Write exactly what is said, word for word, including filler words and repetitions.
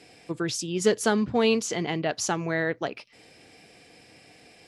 overseas at some point and end up somewhere like